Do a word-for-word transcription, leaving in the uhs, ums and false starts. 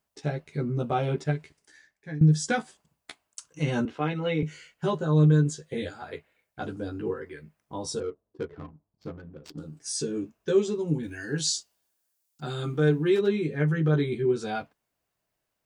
tech and the biotech kind of stuff. And finally, Health Elements A I out of Bend, Oregon, also took home some investment. So those are the winners. Um, but really, everybody who was at